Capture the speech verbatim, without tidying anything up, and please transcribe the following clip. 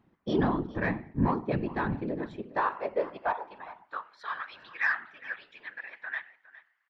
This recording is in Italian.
Inoltre, molti abitanti della città e del dipartimento sono immigranti di origine bretone.